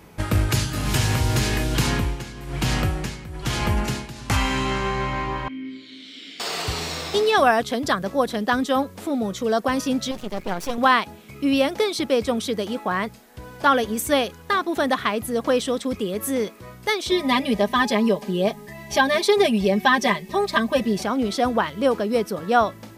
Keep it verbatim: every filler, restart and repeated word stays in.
婴幼儿成长的过程当中，父母除了关心肢体的表现外，语言更是被重视的一环。到了一岁，大部分的孩子会说出叠字，但是男女的发展有别。小男生的语言发展通常会比小女生晚六个月左右，